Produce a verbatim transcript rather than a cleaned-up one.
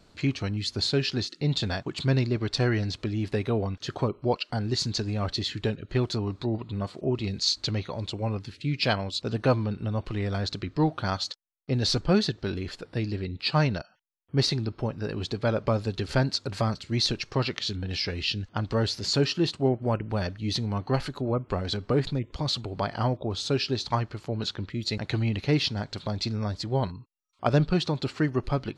computer and use the socialist internet, which many libertarians believe they go on to quote watch and listen to the artists who don't appeal to a broad enough audience to make it onto one of the few channels that the government monopoly allows to be broadcast, in the supposed belief that they live in China, missing the point that it was developed by the Defense Advanced Research Projects Administration and browsed the socialist World Wide Web using my graphical web browser, both made possible by Al Gore's Socialist High Performance Computing and Communication Act of nineteen ninety-one. I then post onto Free Republic